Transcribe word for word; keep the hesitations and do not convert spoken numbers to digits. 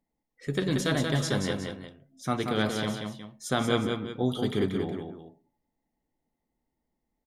C'était une salle impersonnelle, sans décoration, sans meuble autre que le bureau.